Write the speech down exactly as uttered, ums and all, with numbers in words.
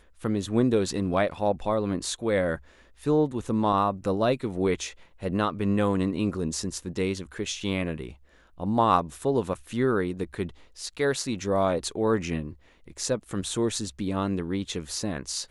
from his windows in Whitehall, Parliament Square, filled with a mob the like of which had not been known in England since the days of Christianity, a mob full of a fury that could scarcely draw its origin except from sources beyond the reach of sense.